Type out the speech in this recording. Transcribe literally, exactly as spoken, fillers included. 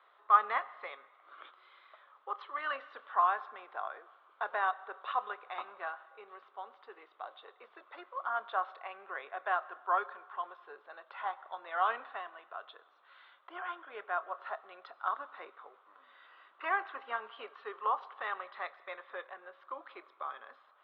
by NatSem. What's really surprised me, though, about the public anger in response to this budget is that people aren't just angry about the broken promises and attack on their own family budgets. They're angry about what's happening to other people. Parents with young kids who've lost family tax benefit and the school kids bonus